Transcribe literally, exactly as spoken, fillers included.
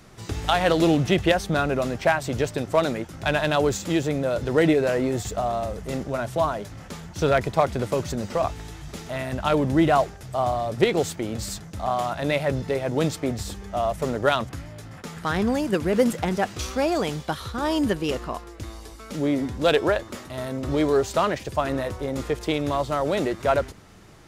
I had a little G P S mounted on the chassis just in front of me, and, and I was using the, the radio that I use uh, in, when I fly so that I could talk to the folks in the truck. And I would read out uh, vehicle speeds, uh, and they had, they had wind speeds uh, from the ground. Finally, the ribbons end up trailing behind the vehicle. We let it rip, and we were astonished to find that in fifteen miles an hour wind, it got up